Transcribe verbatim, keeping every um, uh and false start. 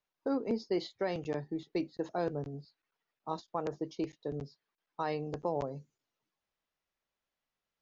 "Who is this stranger who speaks of omens?" asked one of the chieftains, eyeing the boy.